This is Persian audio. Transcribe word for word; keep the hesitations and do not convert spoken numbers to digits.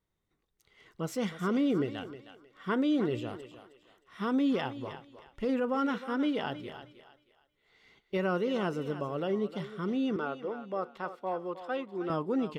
واسه همه ملل، همه نژادها، همه اقوام، پیروان همه ادیان. اراده حضرت بحالا اینه که همه مردم با تفاوت‌های گوناگونی که